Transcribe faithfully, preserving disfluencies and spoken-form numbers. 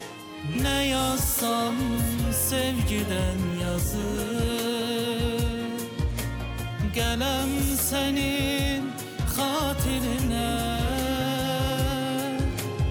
Ne yazsam sevgiden yazır, gelem senin hatirine.